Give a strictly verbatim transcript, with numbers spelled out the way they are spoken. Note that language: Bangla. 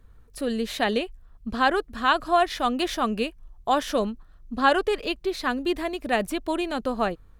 চল্লিশ সালে ভারত ভাগ হওয়ার সঙ্গে সঙ্গে অসম ভারতের একটি সাংবিধানিক রাজ্যে পরিণত হয়।